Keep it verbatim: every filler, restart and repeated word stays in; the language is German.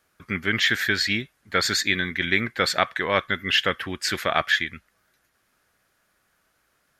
Ich wünsche für Sie, dass es Ihnen gelingt, das Abgeordnetenstatut zu verabschieden.